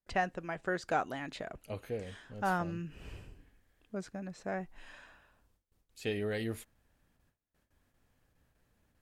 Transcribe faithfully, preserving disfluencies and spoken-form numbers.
tenth of my first Gotland show. Okay. That's um, fun. What was I going to say? So you're right. You're